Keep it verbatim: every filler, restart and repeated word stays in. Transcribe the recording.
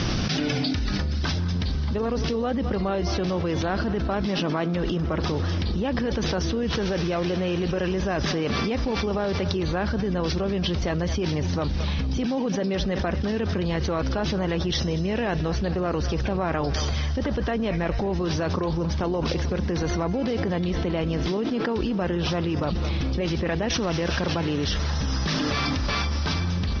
Беларускія ўлады прымаюць все новыя захады па абмежаванню імпарту. Як гэта стасуецца з аб'яўленай лібералізацыі? Як паўплываюць такія захады на ўзровень жыцця насельніцтва? Ці могуць замежныя партнеры прыняць у адказ аналагічныя меры адносна беларускіх тавараў? Гэта пытанне абмяркоўваюць за круглым сталом экспертыза свабоды эканамісты Леонид Злотнікаў і Барыс Жаліба. Вядзе перадачу Валер Карбалевіч.